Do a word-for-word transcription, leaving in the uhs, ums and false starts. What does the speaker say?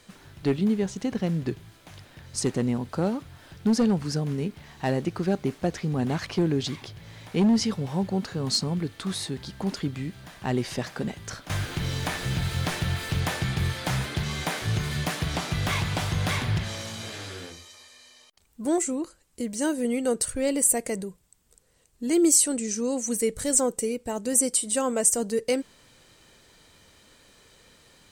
de l'Université de Rennes deux. Cette année encore, nous allons vous emmener à la découverte des patrimoines archéologiques et nous irons rencontrer ensemble tous ceux qui contribuent à les faire connaître. Bonjour et bienvenue dans Truelle et Sac à dos. L'émission du jour vous est présentée par deux étudiants en master deux M.